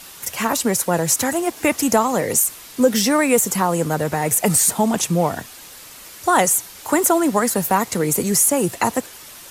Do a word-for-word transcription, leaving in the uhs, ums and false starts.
Cashmere sweater starting at fifty dollars. Luxurious Italian leather bags, and so much more. Plus, Quince only works with factories that use safe, ethical...